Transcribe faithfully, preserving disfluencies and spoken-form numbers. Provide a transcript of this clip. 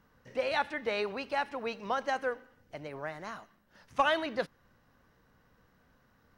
Day after day, week after week, month after, and they ran out. Finally,